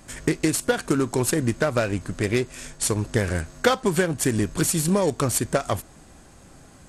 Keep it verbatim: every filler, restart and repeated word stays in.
et espère que le Conseil d'État va récupérer son terrain. Cap Vert, précisément au Kanseta